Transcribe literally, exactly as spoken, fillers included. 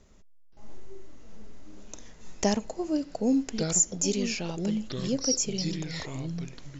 торговый комплекс дирижабль екатеринбург